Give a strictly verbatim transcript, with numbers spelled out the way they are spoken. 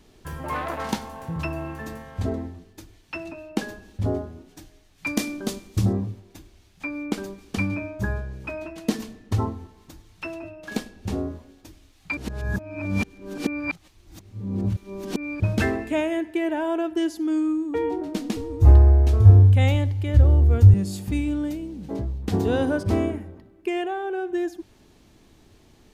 Can't get out of this mood, can't get over this feeling, just can't get out of this mood.